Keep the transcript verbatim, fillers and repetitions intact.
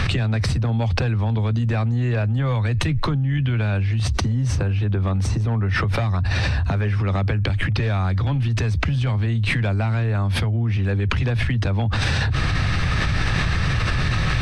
Un accident mortel vendredi dernier à Niort était connu de la justice. Âgé de vingt-six ans, le chauffard avait, je vous le rappelle, percuté à grande vitesse plusieurs véhicules à l'arrêt à un feu rouge. Il avait pris la fuite avant